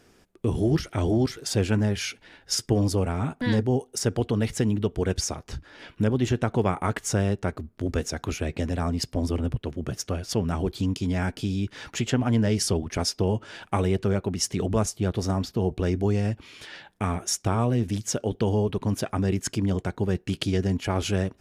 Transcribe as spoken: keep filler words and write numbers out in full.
hůř a hůř seženeš sponzora, hmm. nebo se potom nechce nikdo podepsat. Nebo když je taková akce, tak vůbec jakože generální sponzor, nebo to vůbec, to jsou nahotinky nějaký, přičem ani nejsou často, ale je to jakoby z té oblasti, já to znám z toho Playboye, a stále více od toho, dokonce americký měl takové tyky jeden čas, že